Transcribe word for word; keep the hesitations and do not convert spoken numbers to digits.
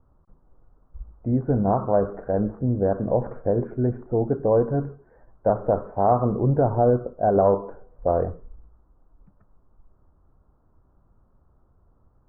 Diese Nachweisgrenzen werden oft fälschlich so gedeutet, dass das Fahren unterhalb erlaubt sei.